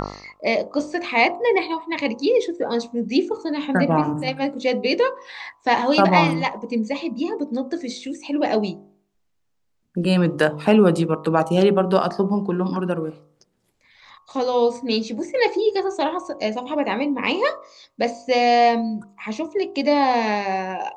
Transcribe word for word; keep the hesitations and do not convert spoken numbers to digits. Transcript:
آه، قصة حياتنا ان احنا واحنا خارجين نشوف تبقى مش نظيفة، خصوصا ان احنا بنلبس طبعا. دايما كوتشيات بيضة. فهي بقى طبعا. لا، بتمسحي بيها بتنظف الشوز حلوة قوي. جامد ده، حلوة دي برضو، بعتيها لي برضو اطلبهم كلهم اوردر واحد. خلاص ماشي. بصي انا في كذا صراحة ص- صفحة بتعامل معاها، بس آم، هشوف لك كده